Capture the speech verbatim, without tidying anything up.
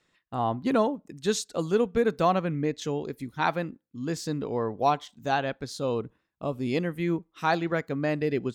Um, you know, just a little bit of Donovan Mitchell. If you haven't listened or watched that episode of the interview, highly recommend it. It was